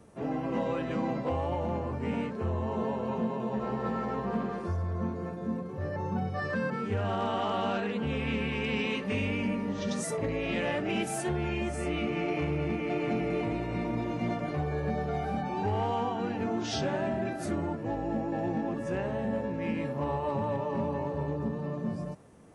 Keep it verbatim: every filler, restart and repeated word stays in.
Puno ljubavi dost, jarnji diš skrije mi slizi, volju šercu budze mi host.